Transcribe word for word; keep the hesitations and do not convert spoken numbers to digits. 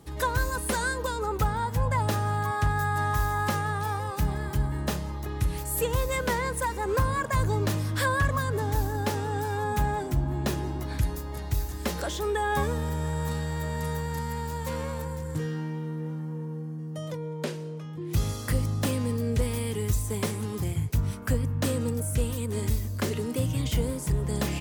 Қаласаң болам бағыңда, сенемін саған ардағым, арманым қашанда. Күтемін бір өзіңді, күтемін сені, күлімдеген жүзіңді.